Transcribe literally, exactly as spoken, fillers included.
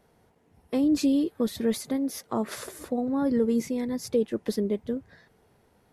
Ainge was the residence of former Louisiana State Representative